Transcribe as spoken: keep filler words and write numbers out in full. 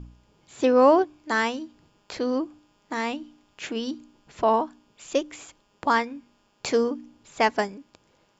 Zero nine two nine three four six one two seven